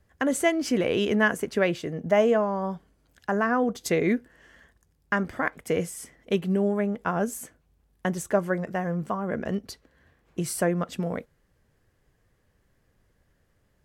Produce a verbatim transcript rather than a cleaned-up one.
And essentially, in that situation, they are allowed to and practice ignoring us and discovering that their environment is so much more